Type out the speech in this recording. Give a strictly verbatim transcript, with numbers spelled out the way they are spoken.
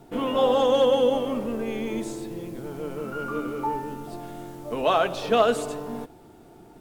Lonely singers who are just